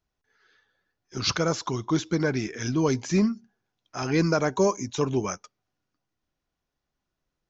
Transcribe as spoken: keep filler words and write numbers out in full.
Euskarazko ekoizpenari heldu aitzin, agendarako hitzordu bat.